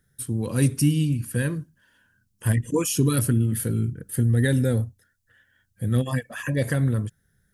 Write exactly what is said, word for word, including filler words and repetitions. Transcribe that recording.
واي تي، فاهم؟ هيخشوا بقى في ال- في ال- في المجال ده، ان هو هيبقى حاجه كامله.